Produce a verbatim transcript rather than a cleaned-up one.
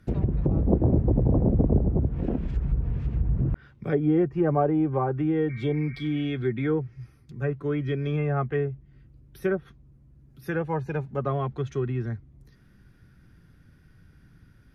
भाई ये थी हमारी वादी जिन की वीडियो। भाई कोई जिन नहीं है यहाँ पे, सिर्फ सिर्फ और सिर्फ बताऊँ आपको स्टोरीज हैं।